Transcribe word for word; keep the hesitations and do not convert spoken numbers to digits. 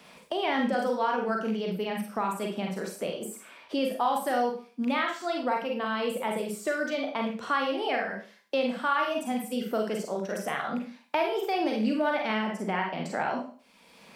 and does a lot of work in the advanced prostate cancer space. He is also nationally recognized as a surgeon and pioneer in high-intensity focused ultrasound. Anything that you want to add to that intro?